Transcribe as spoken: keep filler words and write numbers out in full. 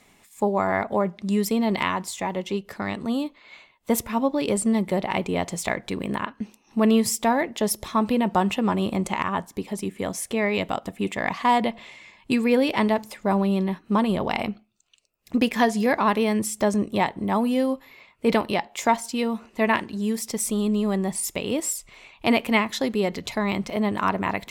for or using an ad strategy currently, this probably isn't a good idea to start doing that. When you start just pumping a bunch of money into ads because you feel scary about the future ahead, you really end up throwing money away because your audience doesn't yet know you. They don't yet trust you. They're not used to seeing you in this space, and it can actually be a deterrent and an automatic